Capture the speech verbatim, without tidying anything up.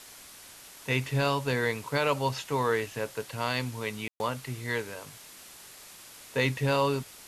They tell their incredible stories at the time when you want to hear them. They tell